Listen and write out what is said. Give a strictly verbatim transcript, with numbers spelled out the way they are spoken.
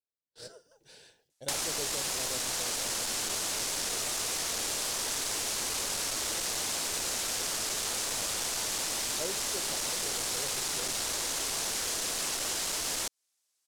And I said they don't